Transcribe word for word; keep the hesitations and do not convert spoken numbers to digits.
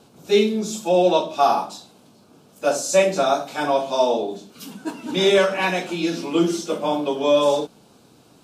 Things fall apart. The centre cannot hold. Mere anarchy is loosed upon the world.